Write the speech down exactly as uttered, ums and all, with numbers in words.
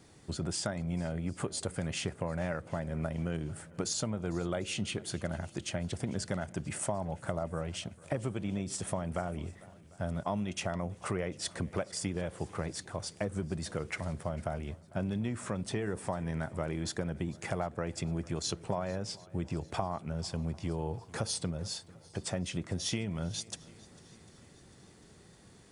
are the same. You know, you put stuff in a ship or an aeroplane and they move, but some of the relationships are going to have to change. I think there's going to have to be far more collaboration. Everybody needs to find value, and omni-channel creates complexity, therefore creates cost. Everybody's got to try and find value, and the new frontier of finding that value is going to be collaborating with your suppliers, with your partners, and with your customers, potentially consumers,